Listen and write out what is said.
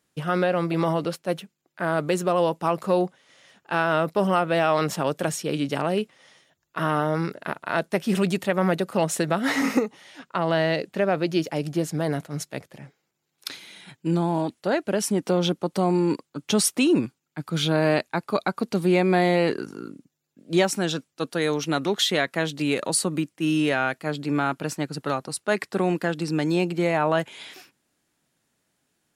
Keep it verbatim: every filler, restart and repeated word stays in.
Hammerom by mohol dostať bejzbalovou palkou po hlave a on sa otrasie a ide ďalej. A, a, a takých ľudí treba mať okolo seba, ale treba vedieť aj, kde sme na tom spektre. No, to je presne to, že potom, čo s tým? Akože, ako, ako to vieme... Jasné, že toto je už na dlhšie a každý je osobitý a každý má presne, ako sa povedala, to spektrum, každý sme niekde, ale